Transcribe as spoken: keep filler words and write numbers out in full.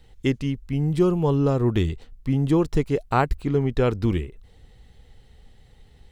এটি পিঞ্জোর মল্লা রোডে পিঞ্জোর থেকে আট কিলোমিটার দূরে।